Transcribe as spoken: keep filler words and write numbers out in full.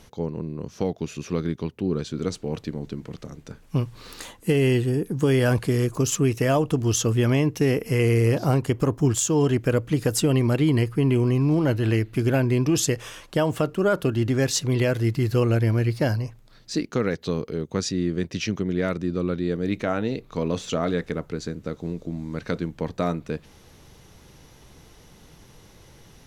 con un focus sull'agricoltura e sui trasporti molto importante. Mm. E voi anche costruite autobus ovviamente e anche propulsori per applicazioni marine, quindi un, in una delle più grandi industrie che ha un fatturato di diversi miliardi di dollari americani. Sì, corretto, eh, quasi venticinque miliardi di dollari americani, con l'Australia che rappresenta comunque un mercato importante.